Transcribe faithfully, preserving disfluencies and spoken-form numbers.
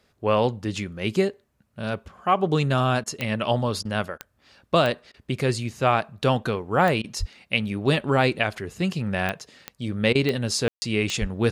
Well, did you make it? Uh, probably not, and almost never. But because you thought don't go right, and you went right after thinking that, you made an association with